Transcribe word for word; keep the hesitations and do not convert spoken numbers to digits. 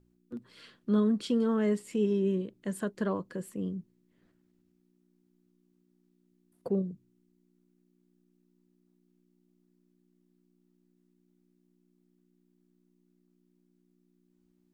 não tinham esse, essa troca, assim, com...